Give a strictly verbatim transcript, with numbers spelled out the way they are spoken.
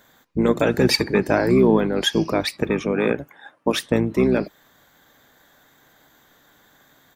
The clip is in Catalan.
No cal que el secretari o, en el seu cas, tresorer, ostentin la